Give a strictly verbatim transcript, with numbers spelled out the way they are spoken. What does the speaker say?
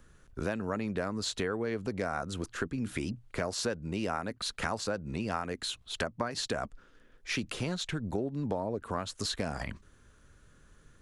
Then running down the stairway of the gods with tripping feet, Chalcedony, onyx, Chalcedony, onyx, step by step, she cast her golden ball across the sky.